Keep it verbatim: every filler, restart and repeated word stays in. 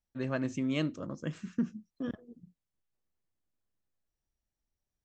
desvanecimiento, no sé.